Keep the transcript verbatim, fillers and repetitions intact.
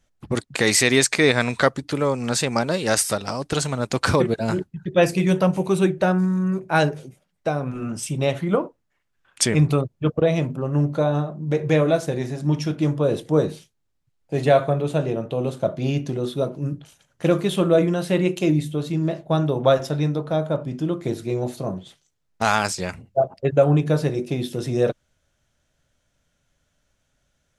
Porque hay series que dejan un capítulo en una semana y hasta la otra semana toca Lo volver a... que pasa es que yo tampoco soy tan, a- tan cinéfilo, Sí, entonces yo, por ejemplo, nunca ve- veo las series, es mucho tiempo después. Entonces ya cuando salieron todos los capítulos, la- mm, creo que solo hay una serie que he visto así me- cuando va saliendo cada capítulo, que es Game of Thrones. ah, ya. Es la única serie que he visto así de...